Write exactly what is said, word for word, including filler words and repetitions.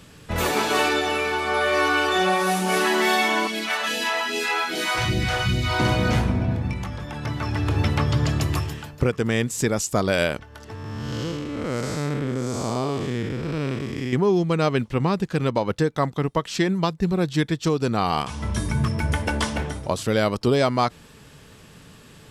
ප්‍රථමයෙන් සිරස්තල. එම උවමනාවෙන් ප්‍රමාද කරන බවට කම්කරු පක්ෂයෙන් මධ්‍යම රජයට චෝදනා. ඔස්ට්‍රේලියාව තුළ යමක්